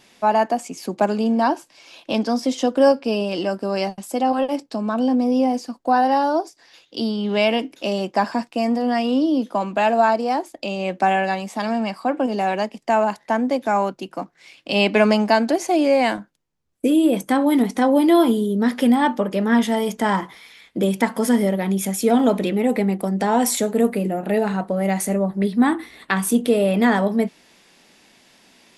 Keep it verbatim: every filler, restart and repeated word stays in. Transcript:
baratas y súper lindas. Entonces yo creo que lo que voy a hacer ahora es tomar la medida de esos cuadrados y ver eh, cajas que entren ahí y comprar varias eh, para organizarme mejor, porque la verdad que está bastante caótico. Eh, pero me encantó esa idea. Sí, está bueno, está bueno y más que nada porque más allá de esta, de estas cosas de organización, lo primero que me contabas, yo creo que lo re vas a poder hacer vos misma. Así que nada, vos me